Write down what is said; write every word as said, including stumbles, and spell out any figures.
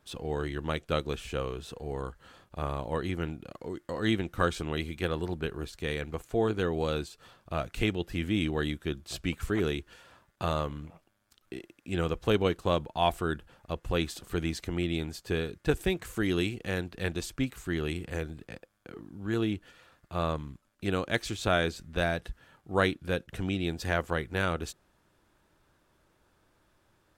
or your Mike Douglas shows, or uh, or even or, or even Carson, where you could get a little bit risque. And before there was uh, cable T V where you could speak freely, um, you know, the Playboy Club offered a place for these comedians to, to think freely and, and to speak freely and really, um, you know, exercise that right that comedians have right now to